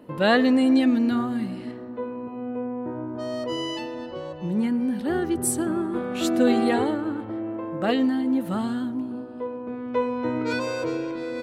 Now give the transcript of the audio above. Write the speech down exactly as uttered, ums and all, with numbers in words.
больны не мной. Мне нравится, что я больна не вами.